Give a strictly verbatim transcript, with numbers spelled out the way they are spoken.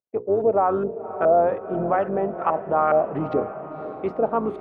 overall uh, environment of the region. इस तरह हम